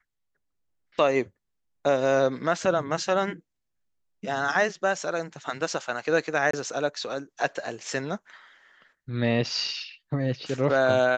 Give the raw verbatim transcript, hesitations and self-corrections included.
طيب. آه مثلا مثلا يعني عايز بقى اسالك، انت في هندسه فانا كده كده عايز اسالك سؤال اتقل سنه. ماشي ماشي ف الرفقة.